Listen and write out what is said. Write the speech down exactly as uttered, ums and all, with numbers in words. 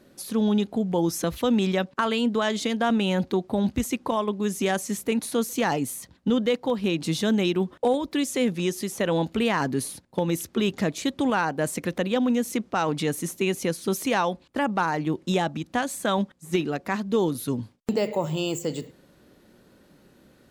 Único Bolsa Família, além do agendamento com psicólogos e assistentes sociais. No decorrer de janeiro, outros serviços serão ampliados, como explica a titular da Secretaria Municipal de Assistência Social, Trabalho e Habitação, Zeila Cardoso. Em decorrência de